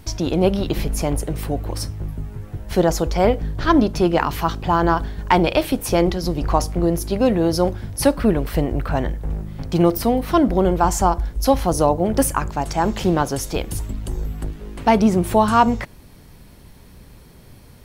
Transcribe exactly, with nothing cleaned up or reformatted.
Die Energieeffizienz im Fokus. Für das Hotel haben die T G A-Fachplaner eine effiziente sowie kostengünstige Lösung zur Kühlung finden können. Die Nutzung von Brunnenwasser zur Versorgung des Aquatherm-Klimasystems. Bei diesem Vorhaben